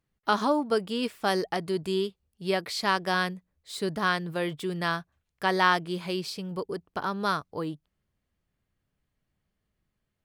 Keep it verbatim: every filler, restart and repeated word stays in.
ꯑꯍꯧꯕꯒꯤ ꯐꯜ ꯑꯗꯨꯗꯤ ꯌꯛꯁꯥꯒꯥꯟ ꯁꯨꯗꯥꯟꯕꯔꯖꯨꯅ ꯀꯂꯥꯒꯤ ꯍꯩꯁꯤꯡꯕ ꯎꯠꯄ ꯑꯃ ꯑꯣꯏ꯫